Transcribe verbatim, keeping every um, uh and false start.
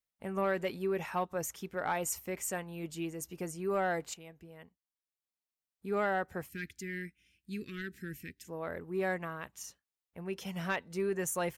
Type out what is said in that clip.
And Lord, that you would help us keep our eyes fixed on you, Jesus, because you are our champion. You are our perfecter. You are perfect, Lord. We are not. And we cannot do this life